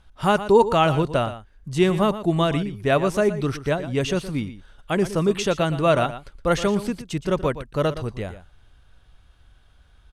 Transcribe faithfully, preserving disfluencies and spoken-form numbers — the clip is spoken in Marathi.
हा तो काळ होता जेव्हा कुमारी व्यावसायिकदृष्ट्या यशस्वी आणि समीक्षकांद्वारा प्रशंसित चित्रपट करत होत्या.